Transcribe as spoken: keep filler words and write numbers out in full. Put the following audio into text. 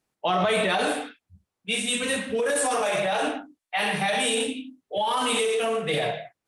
orbital. This represents porous orbital and having one electron there.